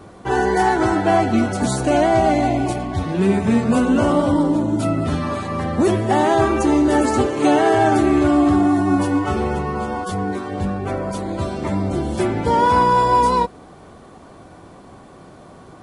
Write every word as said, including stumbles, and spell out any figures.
I'll never beg you to stay, living alone, with emptiness to carry on.